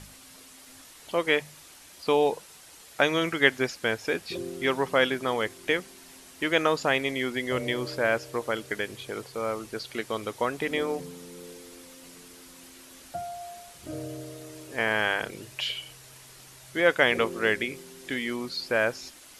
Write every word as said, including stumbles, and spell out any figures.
Okay, so I'm going to get this message. Your profile is now active. You can now sign in using your new S A S profile credentials. So I will just click on the continue. And we are kind of ready to use S A S